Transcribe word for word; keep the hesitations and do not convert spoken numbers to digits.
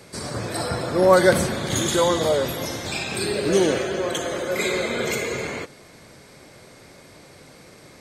Ну, агат, ничего он нравится. Ну.